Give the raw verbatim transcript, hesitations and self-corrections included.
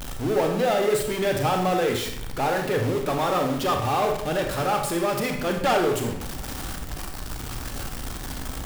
હું અન્ય આઈએસપીને ધ્યાનમાં લઈશ, કારણ કે હું તમારા ઊંચા ભાવ અને ખરાબ સેવાથી કંટાળ્યો છું.